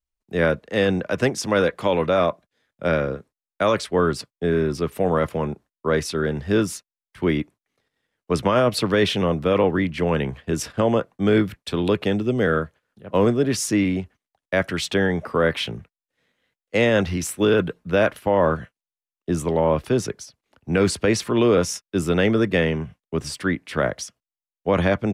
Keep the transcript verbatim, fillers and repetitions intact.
Yeah, and I think somebody that called it out, uh, Alex Wurz is a former F one racer, and his tweet was, my observation on Vettel rejoining. His helmet moved to look into the mirror, yep. only to see after steering correction. And he slid that far is the law of physics. No space for Lewis is the name of the game with the street tracks. What happened